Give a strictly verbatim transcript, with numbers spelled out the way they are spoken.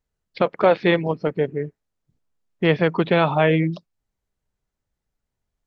सबका सेम हो सके फिर। ये ऐसे कुछ है हाई।